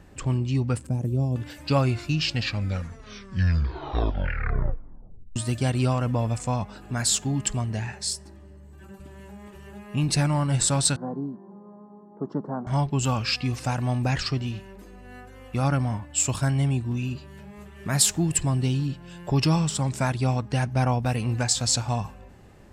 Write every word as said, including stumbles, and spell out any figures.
تندی و به فریاد جای خیش نشاندم. این روز دگر یار با وفا مسکوت مانده است. این تنان احساس غریب تو چه تنها گذاشتی و فرمانبر شدی؟ یار ما سخن نمیگویی؟ مسکوت مانده ای؟ کجاست آن فریاد در برابر این وسوسه ها؟